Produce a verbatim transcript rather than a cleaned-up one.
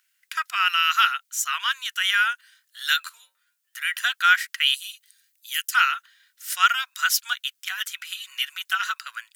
कपालाः सामान्यतया लघु दृढकाष्ठैः यथा फरभस्म इत्यादिभिः निर्मिताः भवन्ति।